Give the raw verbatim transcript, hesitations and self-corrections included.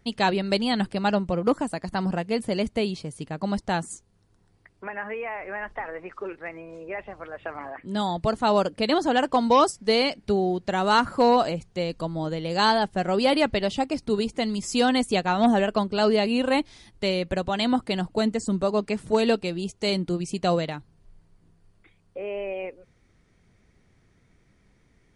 Bienvenida, Nos Quemaron por Brujas. Acá estamos Raquel, Celeste y Jessica. ¿Cómo estás? Buenos días y buenas tardes, disculpen y gracias por la llamada. No, por favor, queremos hablar con vos de tu trabajo este, como delegada ferroviaria, pero ya que estuviste en Misiones y acabamos de hablar con Claudia Aguirre, te proponemos que nos cuentes un poco qué fue lo que viste en tu visita a Oberá. Eh,